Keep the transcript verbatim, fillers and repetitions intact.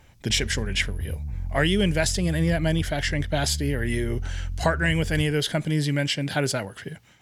the chip shortage for real. Are you investing in any of that manufacturing capacity? Are you partnering with any of those companies you mentioned? How does that work for you?